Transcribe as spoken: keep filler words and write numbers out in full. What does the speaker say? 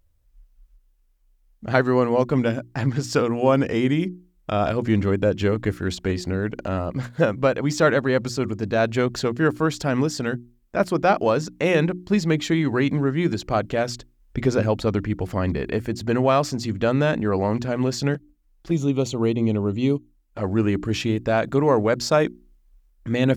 Hi, everyone. Welcome to episode one eighty. Uh, I hope you enjoyed that joke if you're a space nerd. Um, but we start every episode with a dad joke, so if you're a first-time listener, that's what that was. And please make sure you rate and review this podcast because it helps other people find it. If it's been a while since you've done that and you're a long-time listener, please leave us a rating and a review. I really appreciate that. Go to our website, manifest